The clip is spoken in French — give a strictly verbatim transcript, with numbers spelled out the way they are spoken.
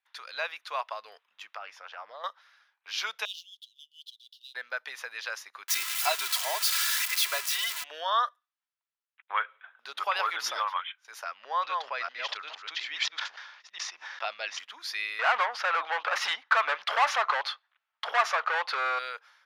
la victoire pardon, du Paris Saint-Germain. Je t'ajoute le but de Kylian Mbappé, ça déjà c'est coté à deux trente. Et tu m'as dit moins ouais, de trois virgule cinq. C'est ça, moins de trois virgule cinq, je te le trouve tout de suite. C'est pas mal du tout, c'est... Ah non, ça n'augmente pas, si, quand même, trois virgule cinquante. trois virgule cinquante, euh,